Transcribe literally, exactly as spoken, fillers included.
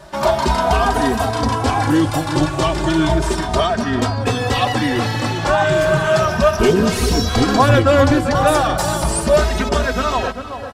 Abre, abre com a felicidade. Abre. Olha, Dona Musical, Sonic Paredão.